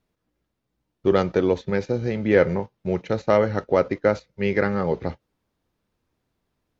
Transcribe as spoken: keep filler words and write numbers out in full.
Durante los meses de invierno, muchas aves acuáticas migran a otras zonas.